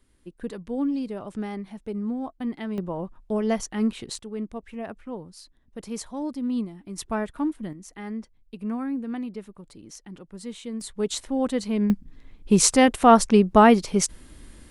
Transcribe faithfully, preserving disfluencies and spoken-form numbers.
Could a born leader of men have been more unamiable or less anxious to win popular applause? But his whole demeanour inspired confidence, and, ignoring the many difficulties and oppositions which thwarted him, he steadfastly bided his